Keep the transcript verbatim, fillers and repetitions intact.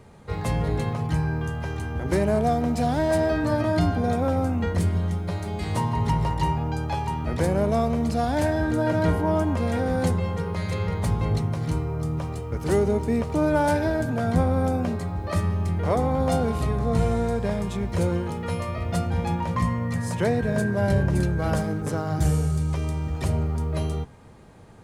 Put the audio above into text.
It's been a long time that I'm blown. It's been a long time that I've wandered, but through the people I have known. Oh, if you would and you could straighten my new mind's eye.